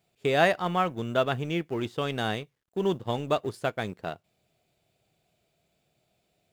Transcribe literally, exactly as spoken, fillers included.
সেয়াই আমাৰ গুণ্ডাবাহিনীৰ পৰিচয় নাই কোনো ঢং বা উচ্চাকাঙ্খা